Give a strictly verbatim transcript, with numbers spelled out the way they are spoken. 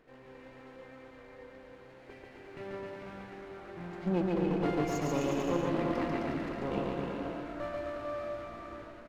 Mi devo essere